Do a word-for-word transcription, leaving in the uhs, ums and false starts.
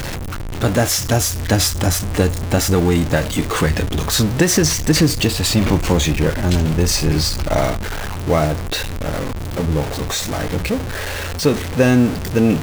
but that's that's that's that's that that's the way that you create a blog. So this is this is just a simple procedure, and then this is uh, what uh, a blog looks like. Okay, so then then